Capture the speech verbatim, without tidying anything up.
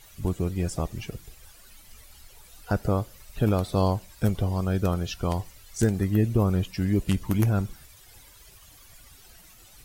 بزرگی حساب می شد. حتی کلاس‌ها، امتحانات دانشگاه، زندگی دانشجویی و بیپولی هم